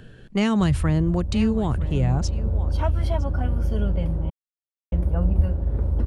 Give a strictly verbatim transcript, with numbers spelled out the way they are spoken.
Now, my friend, what do you want? He asked. 샤브샤브 칼국수로 된 여기도